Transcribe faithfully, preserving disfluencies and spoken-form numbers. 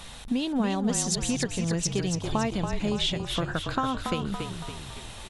Meanwhile, Missus Peterkin was getting quite impatient for her coffee.